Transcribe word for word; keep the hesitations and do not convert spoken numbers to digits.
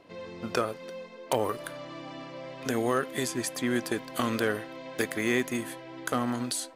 dot org. The work is distributed under the Creative Commons